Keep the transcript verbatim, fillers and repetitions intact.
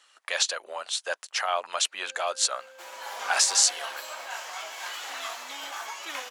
guessed at once that the child must be his godson, asked to see him.